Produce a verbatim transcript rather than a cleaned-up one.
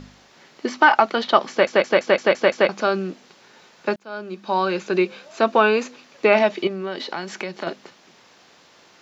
Despite aftershocks that threatened Nepal yesterday, Singaporeans there have emerged unscathed.